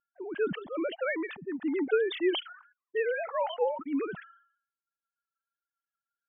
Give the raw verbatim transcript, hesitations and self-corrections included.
Muchas personas saben ese sentimiento de decir, quiero el rojo y no